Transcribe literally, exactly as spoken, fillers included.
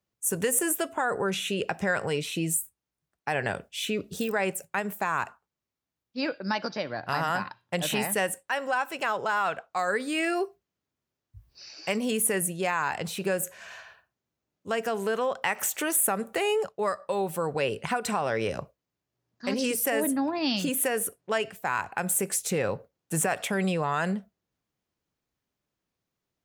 So this is the part where she apparently she's, I don't know. She he writes, I'm fat. He, Michael Che wrote, I'm uh-huh. fat. And okay. she says, I'm laughing out loud. Are you? And he says, yeah. And she goes, like a little extra something or overweight? How tall are you? God, and he says, so annoying. He says, like fat. I'm six two. Does that turn you on?